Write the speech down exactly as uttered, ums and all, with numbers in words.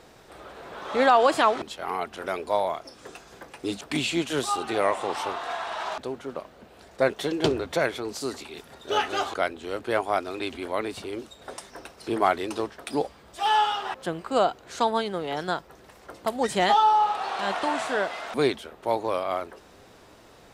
你知道，我想强啊，质量高啊，你必须置死地而后生，都知道。但真正的战胜自己，呃、感觉变化能力比王励勤、比马琳都弱。整个双方运动员呢，到目前，呃，都是位置，包括啊。